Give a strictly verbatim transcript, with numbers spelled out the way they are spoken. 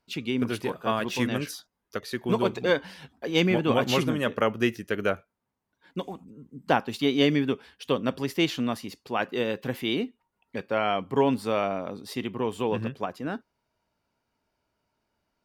геймер. Подожди, а achievements? Так, секунду. Ну, вот, э, я имею в виду... М- можно меня проапдейтить тогда? Ну, да, то есть я, я имею в виду, что на PlayStation у нас есть пла- э, трофеи. Это бронза, серебро, золото, mm-hmm. платина.